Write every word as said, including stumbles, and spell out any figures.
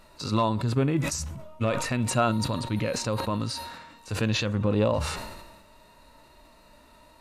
as long, because we need like ten turns once we get stealth bombers to finish everybody off.